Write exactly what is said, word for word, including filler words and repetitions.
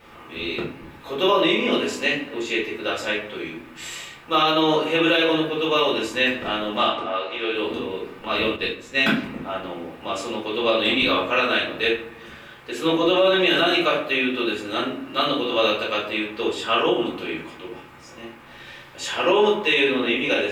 えー、言葉の意味をですね教えてくださいという、まあ、あのヘブライ語の言葉をですねあの、まあ、いろいろと、まあ、読んでですねあの、まあ、その言葉の意味がわからないので、でその言葉の意味は何かっていうとですね 何, 何の言葉だったかっていうとシャロームという言葉ですね。シャロームっていうのの意味がですね